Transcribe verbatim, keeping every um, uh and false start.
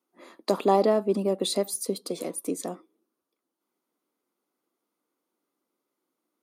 doch leider weniger geschäftstüchtig als dieser.